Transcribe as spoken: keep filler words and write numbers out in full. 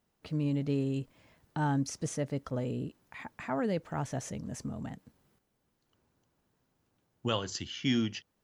community um, specifically, h- how are they processing this moment? Well, it's a huge